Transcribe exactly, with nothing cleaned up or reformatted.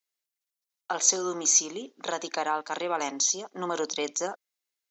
El seu domicili radicarà al carrer València, número tretze.